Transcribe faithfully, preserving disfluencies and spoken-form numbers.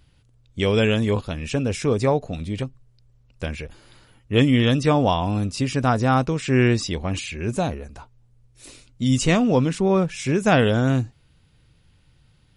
有的人有很深的社交恐惧症，但是人与人交往，其实大家都是喜欢实在人的。以前我们说实在人